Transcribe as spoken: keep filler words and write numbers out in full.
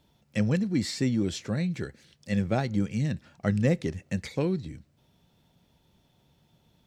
And when did we see you a stranger and invite you in, or naked and clothe you?